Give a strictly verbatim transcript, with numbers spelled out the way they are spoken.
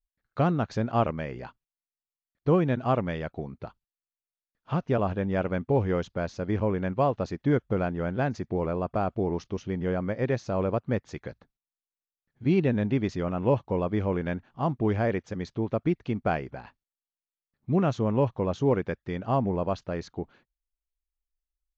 Kannaksen armeija. Toinen armeijakunta. Hatjalahdenjärven pohjoispäässä vihollinen valtasi Työppölänjoen länsipuolella pääpuolustuslinjojamme edessä olevat metsiköt. Viidennen divisioonan lohkolla vihollinen ampui häiritsemistulta pitkin päivää. Munasuon lohkolla suoritettiin aamulla vastaisku,